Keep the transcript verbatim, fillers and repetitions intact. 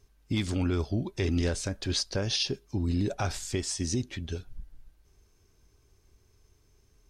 Yvon Leroux est né à Saint-Eustache où il a fait ses études.